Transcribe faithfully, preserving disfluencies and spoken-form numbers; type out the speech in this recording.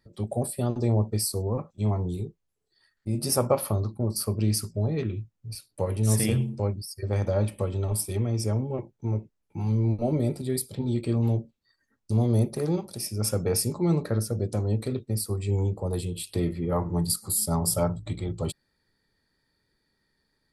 Eu tô confiando em uma pessoa, em um amigo, e desabafando com- sobre isso com ele. Isso pode não ser, Sim, pode ser verdade, pode não ser, mas é uma, uma- um momento de eu exprimir aquilo no, no momento, e ele não precisa saber, assim como eu não quero saber também o que ele pensou de mim quando a gente teve alguma discussão, sabe? O que que ele pode